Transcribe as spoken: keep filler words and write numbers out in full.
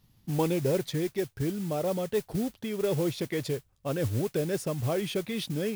મને ડર છે કે ફિલ્મ મારા માટે ખૂબ તીવ્ર હોઈ શકે છે અને હું તેને સંભાળી શકીશ નહીં.